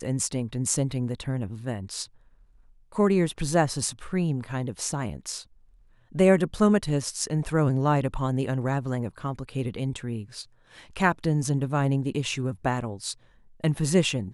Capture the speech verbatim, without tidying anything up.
instinct in scenting the turn of events. Courtiers possess a supreme kind of science. They are diplomatists in throwing light upon the unraveling of complicated intrigues, captains in divining the issue of battles, and physicians